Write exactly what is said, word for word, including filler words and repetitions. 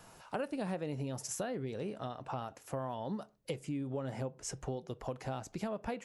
I don't think I have anything else to say, really, uh, apart from if you want to help support the podcast, become a patron.